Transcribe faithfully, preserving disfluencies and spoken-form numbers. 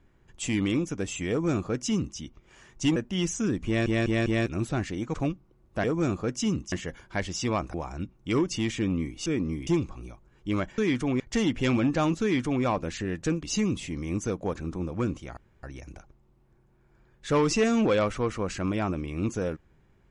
取名字的学问和禁忌，今的第四篇篇篇篇能算是一个通，但学问和禁忌，但是还是希望它完，尤其是女性女性朋友，因为最重要这篇文章最重要的是针对性取名字过程中的问题而而言的。首先，我要说说什么样的名字